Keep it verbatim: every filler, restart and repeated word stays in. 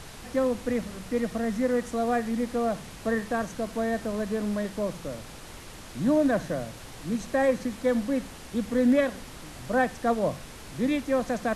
Хотел перефразировать слова великого пролетарского поэта Владимира Маяковского. Юноша, мечтающий кем быть, и пример брать с кого? Берите его со старта.